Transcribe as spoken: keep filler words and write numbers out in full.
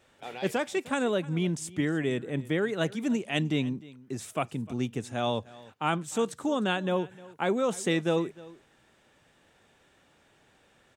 Oh, nice. It's actually kind of like mean-spirited and very, like, even the ending is fucking bleak as hell. Um, so it's cool on that note. I will say, though,